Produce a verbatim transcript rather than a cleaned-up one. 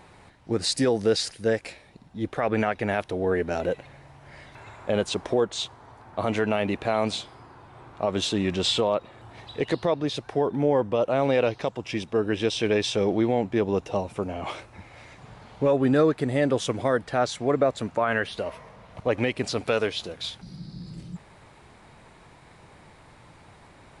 With steel this thick, you're probably not going to have to worry about it. And it supports one hundred ninety pounds. Obviously you just saw it. It could probably support more, but I only had a couple cheeseburgers yesterday, so we won't be able to tell for now. Well, we know it can handle some hard tasks. What about some finer stuff, like making some feather sticks?